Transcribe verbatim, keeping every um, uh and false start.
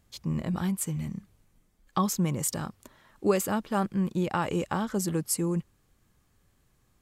im Einzelnen. Außenminister: U S A planten I A E A-Resolution